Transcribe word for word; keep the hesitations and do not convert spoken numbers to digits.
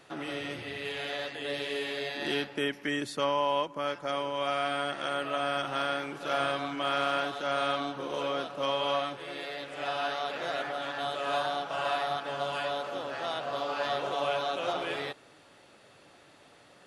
มิอิติปิโสภะคะวะอะระหังสัมมาสัมพุทโธ